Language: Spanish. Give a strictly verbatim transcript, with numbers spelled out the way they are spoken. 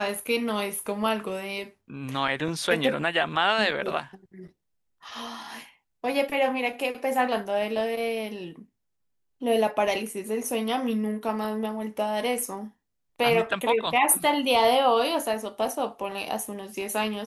Es que no es como algo de... No era un sueño, era una llamada de verdad. Ay, oye, pero mira que pues hablando de lo del, lo de la parálisis del sueño, a mí nunca más me ha vuelto a dar eso. A mí Pero creo que tampoco. hasta el día de hoy, o sea, eso pasó ponle, hace unos diez años,